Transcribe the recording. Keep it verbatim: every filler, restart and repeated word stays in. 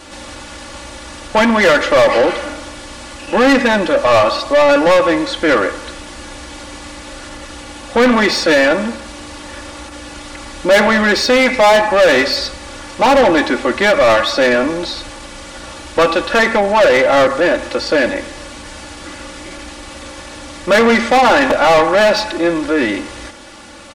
When we are troubled, breathe into us thy loving Spirit. When we sin, may we receive thy grace not only to forgive our sins, but to take away our bent to sinning. May we find our rest in thee,